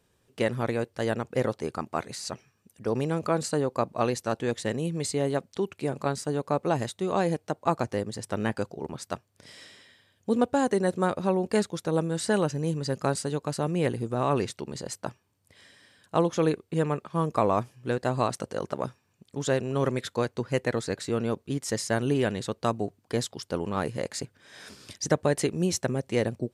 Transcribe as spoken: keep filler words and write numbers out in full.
harjoittajana erotiikan parissa. Dominan kanssa, joka alistaa työkseen ihmisiä, ja tutkijan kanssa, joka lähestyy aihetta akateemisesta näkökulmasta. Mutta mä päätin, että mä haluan keskustella myös sellaisen ihmisen kanssa, joka saa mielihyvää alistumisesta. Aluksi oli hieman hankalaa löytää haastateltava. Usein normiksi koettu heteroseksi on jo itsessään liian iso tabu keskustelun aiheeksi. Sitä paitsi mistä mä tiedän,